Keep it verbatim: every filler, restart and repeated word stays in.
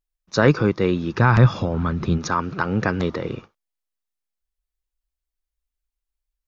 仔佢哋而家喺何文田站等緊你哋